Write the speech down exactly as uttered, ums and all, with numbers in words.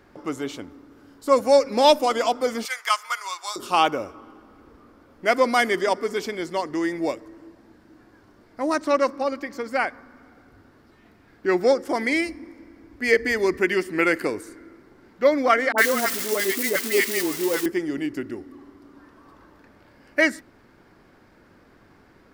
opposition. So vote more for the opposition, government will work harder. Never mind if the opposition is not doing work. And what sort of politics is that? You vote for me, P A P will produce miracles. Don't worry, I don't have to do anything, the P A P will do everything you need to do. It's